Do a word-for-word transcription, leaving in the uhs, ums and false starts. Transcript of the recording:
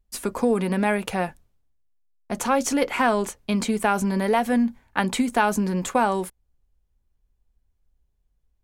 for corn in America, a title it held in two thousand eleven and two thousand twelve.